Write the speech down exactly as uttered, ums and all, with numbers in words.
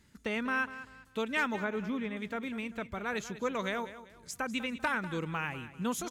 tema. Torniamo, caro Giulio, inevitabilmente a parlare su quello che sta diventando ormai, non so